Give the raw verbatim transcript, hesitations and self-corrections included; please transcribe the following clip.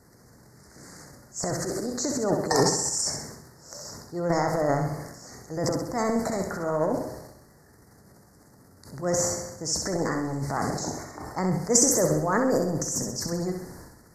So for each of your guests, you'll have a, a little pancake roll with the spring onion bunch. And this is the one instance where you